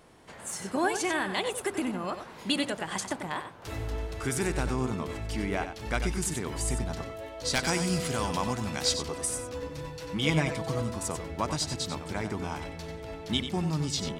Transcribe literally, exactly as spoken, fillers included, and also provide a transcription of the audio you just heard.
すごいじゃん。何作ってるの？ビルとか橋とか？崩れた道路の復旧や崖崩れを防ぐなど社会インフラを守るのが仕事です。見えないところにこそ私たちのプライドがある。日本の日に